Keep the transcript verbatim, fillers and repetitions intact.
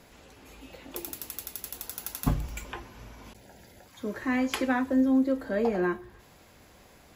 煮开七八分钟就可以了。